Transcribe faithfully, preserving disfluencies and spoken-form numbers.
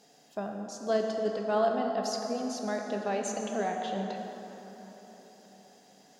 phones led to the development of screen-smart device interaction.